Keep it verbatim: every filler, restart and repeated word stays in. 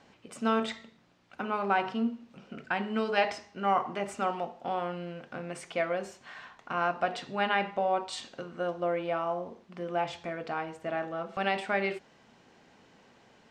It's not, I'm not liking, I know that nor, that's normal on uh, mascaras, uh, but when I bought the L'Oreal, the Lash Paradise that I love, when I tried it,